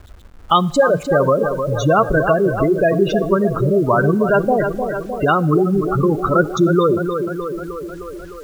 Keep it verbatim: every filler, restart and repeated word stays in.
आमच्या रस्त्यावर ज्या प्रकारे बेकायदेशीरपणे घरे वाढवली जात आहेत त्यामुळे मी खरोखरच चिडलोय।